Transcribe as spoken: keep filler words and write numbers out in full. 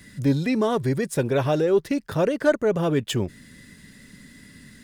દિલ્હીમાં વિવિધ સંગ્રહાલયોથી ખરેખર પ્રભાવિત છું.